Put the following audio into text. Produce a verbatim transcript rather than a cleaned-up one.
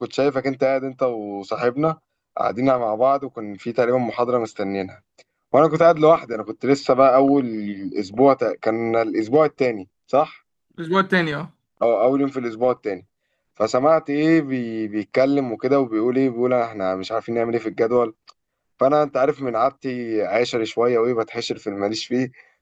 كنت شايفك انت قاعد انت وصاحبنا قاعدين مع بعض، وكان في تقريبا محاضرة مستنيينها، وانا كنت قاعد لوحدي. انا كنت لسه بقى اول اسبوع تق- كان الاسبوع التاني صح؟ الاسبوع التاني اه. او اول يوم في الاسبوع التاني. فسمعت ايه بي... بيتكلم وكده، وبيقول ايه، بيقول احنا مش عارفين نعمل ايه في الجدول. فانا انت عارف من عادتي عاشر شويه، وايه بتحشر في الماليش فيه.